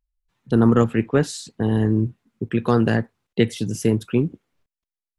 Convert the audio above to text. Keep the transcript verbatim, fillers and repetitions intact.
the number of requests, and you click on that, takes you to the same screen.